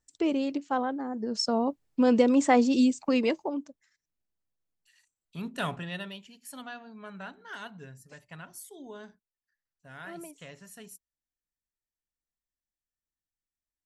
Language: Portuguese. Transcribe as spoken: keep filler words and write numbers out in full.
esperei ele falar nada, eu só mandei a mensagem e excluí minha conta. Então, primeiramente, que você não vai mandar nada. Você vai ficar na sua, tá? Ah, mas... Esquece essa...